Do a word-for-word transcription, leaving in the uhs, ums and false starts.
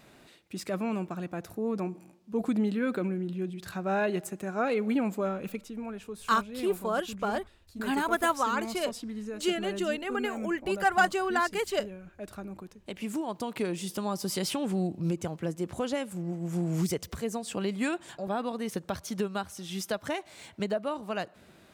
Puisqu'avant, on n'en parlait pas trop dans beaucoup de milieux, comme le milieu du travail, et cetera. Et oui, on voit effectivement les choses changer. આખી ફર્શ પર ઘણા બધા વાળ છે, જેને જોઈને મને ઉલટી કરવા જેવું લાગે છે. Et puis vous, en tant que justement association, vous mettez en place des projets, vous, vous, vous êtes présents sur les lieux. On va aborder cette partie de mars juste après. Mais d'abord, voilà.